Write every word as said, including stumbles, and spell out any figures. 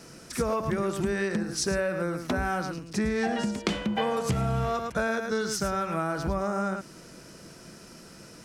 Scorpios with seven thousand tears rose up at the sunrise one.